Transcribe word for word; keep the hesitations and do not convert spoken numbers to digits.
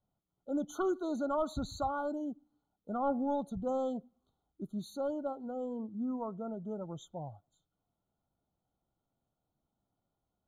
And the truth is, in our society, in our world today, if you say that name, you are going to get a response.